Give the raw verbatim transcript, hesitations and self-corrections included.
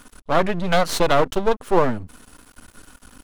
Why did you not set out to look for him?"